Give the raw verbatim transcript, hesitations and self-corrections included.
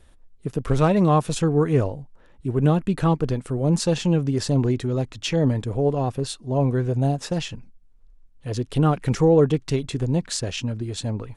If the presiding officer were ill, it would not be competent for one session of the Assembly to elect a chairman to hold office longer than that session, as it cannot control or dictate to the next session of the Assembly.